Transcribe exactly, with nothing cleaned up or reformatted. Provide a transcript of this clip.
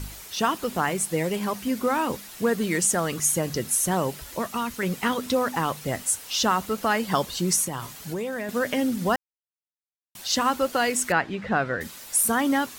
Shopify's there to help you grow. Whether you're selling scented soap or offering outdoor outfits, Shopify helps you sell wherever and what. Shopify's got you covered. Sign up